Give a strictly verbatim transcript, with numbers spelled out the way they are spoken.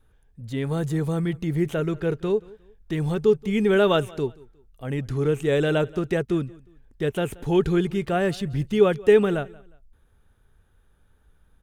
जेव्हा जेव्हा मी टीव्ही चालू करतो, तेव्हा तो तीन वेळा वाजतो आणि धूरच यायला लागतो त्यातून. त्याचा स्फोट होईल की काय अशी भीती वाटतेय मला.